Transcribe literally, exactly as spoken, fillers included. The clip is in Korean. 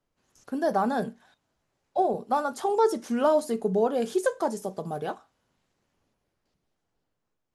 근데 나는, 어, 나는 청바지 블라우스 입고 머리에 히즈까지 썼단 말이야?